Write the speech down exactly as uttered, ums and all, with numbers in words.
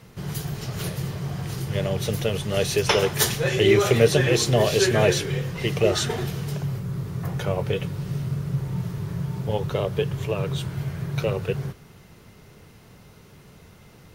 You know, sometimes nice is like a euphemism. It's not. It's nice. B plus. Carpet. More carpet. Flags. Carpet.